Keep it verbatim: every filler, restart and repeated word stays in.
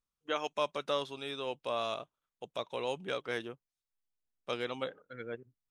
viajo para Estados Unidos o para o para Colombia o qué sé yo, para que no me regañen.